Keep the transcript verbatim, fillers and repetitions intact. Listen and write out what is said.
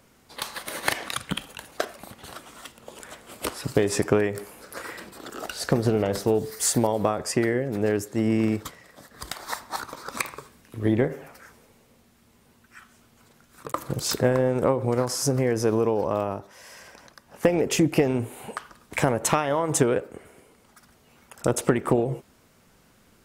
So basically, just comes in a nice little small box here, and there's the reader. And oh, what else is in here is a little uh, thing that you can kind of tie onto it. That's pretty cool.